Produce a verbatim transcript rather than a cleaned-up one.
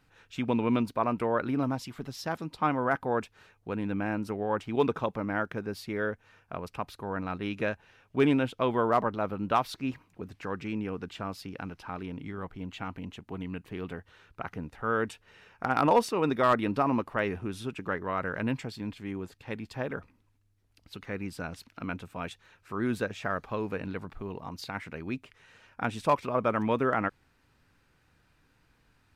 She won the Women's Ballon d'Or. Lionel Messi for the seventh time a record, winning the men's award. He won the Copa America this year, uh, was top scorer in La Liga, winning it over Robert Lewandowski, with Jorginho, the Chelsea and Italian European Championship winning midfielder, back in third. Uh, and also in The Guardian, Donald McRae, who's such a great writer, an interesting interview with Katie Taylor. So Katie's uh, meant to fight Firuza Sharapova in Liverpool on Saturday week. And she's talked a lot about her mother and her